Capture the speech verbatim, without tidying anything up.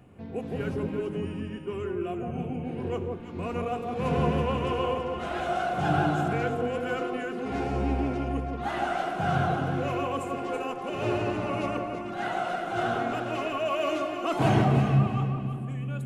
Au piège maudit de l'amour, malheureusement, c'est au dernier jour, toi sur la terre, attends, attends.